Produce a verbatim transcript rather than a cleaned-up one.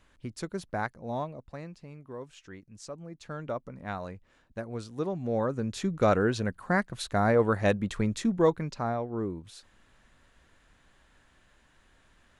He took us back along a plantain grove street and suddenly turned up an alley that was little more than two gutters and a crack of sky overhead between two broken tile roofs.